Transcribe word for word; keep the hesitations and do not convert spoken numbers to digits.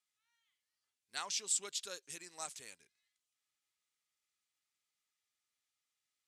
Now she'll switch to hitting left-handed.